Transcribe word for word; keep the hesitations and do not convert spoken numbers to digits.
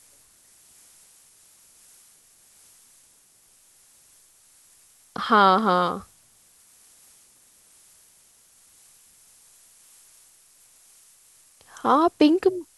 हाँ हाँ। हाँ पिंक।